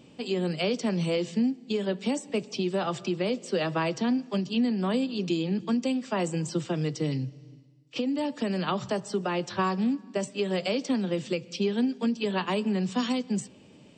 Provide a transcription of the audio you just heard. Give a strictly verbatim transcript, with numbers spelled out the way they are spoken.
ihren Eltern helfen, ihre Perspektive auf die Welt zu erweitern und ihnen neue Ideen und Denkweisen zu vermitteln. Kinder können auch dazu beitragen, dass ihre Eltern reflektieren und ihre eigenen Verhaltensweisen